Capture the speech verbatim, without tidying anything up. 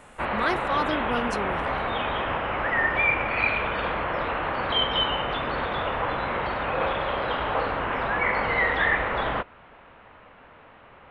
My father runs away.